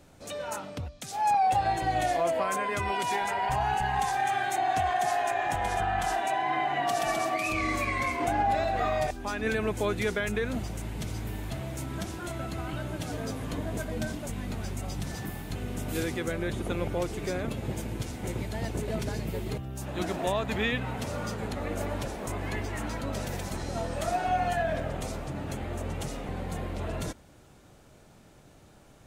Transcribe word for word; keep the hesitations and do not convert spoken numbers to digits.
और फाइनली हम लोग ट्रेन फाइनली हम लोग पहुंच गए बैंडिल। ये देखिए बैंडिल स्टेशन में पहुंच चुके हैं, जो कि बहुत ही भीड़।